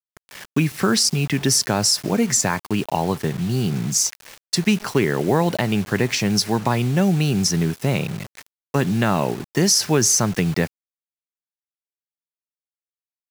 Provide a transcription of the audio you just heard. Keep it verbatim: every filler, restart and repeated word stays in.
we first need to discuss what exactly all of it means. To be clear, world-ending predictions were by no means a new thing. But no, this was something different.